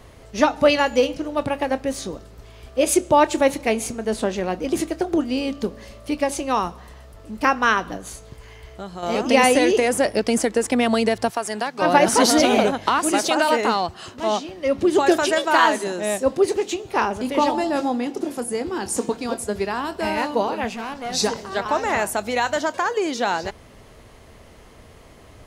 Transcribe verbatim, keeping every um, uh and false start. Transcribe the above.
Já põe lá dentro, uma para cada pessoa. Esse pote vai ficar em cima da sua geladeira. Ele fica tão bonito, fica assim, ó, em camadas. Uhum. Eu, tenho aí, certeza, eu tenho certeza que a minha mãe deve estar fazendo agora. Vai assistindo. Assistindo vai ela tá, ó. Imagina, eu pus Pode o que eu tinha em casa. É. Eu pus o que eu tinha em casa. E feijão. Qual o melhor momento para fazer, Márcia? Um pouquinho antes da virada? É, agora já, né? Já, já começa. A virada já tá ali, já, né?